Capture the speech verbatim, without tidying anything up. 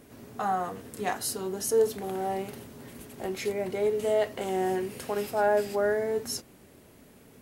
Um, yeah, so this is my entry. I dated it, and twenty-five words.